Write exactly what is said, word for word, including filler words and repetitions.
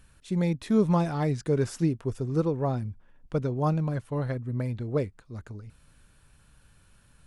She made two of my eyes go to sleep with a little rhyme, but the one in my forehead remained awake, luckily.